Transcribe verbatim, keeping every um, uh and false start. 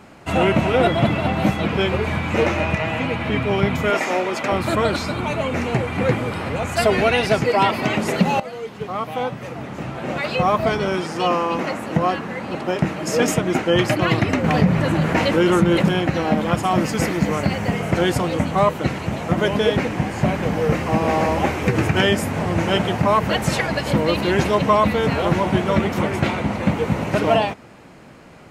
Very clear. I think people interest always comes first. I don't know. So what is a profit? Profit? Profit is uh, what the system is based on. Uh, they don't really think uh, that's how the system is run, based on the profit. Everything uh, is based on making profit. So if there is no profit, there will be no interest. So,